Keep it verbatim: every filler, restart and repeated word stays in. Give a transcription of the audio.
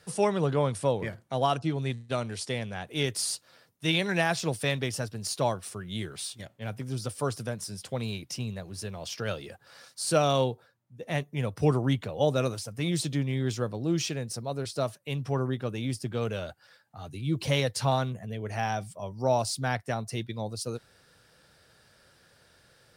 formula going forward. Yeah. A lot of people need to understand that. It's the international fan base has been starved for years. Yeah. And I think this was the first event since twenty eighteen that was in Australia. So, and you know, Puerto Rico, all that other stuff. They used to do New Year's Revolution and some other stuff in Puerto Rico. They used to go to uh, the U K a ton, and they would have a Raw, SmackDown taping, all this other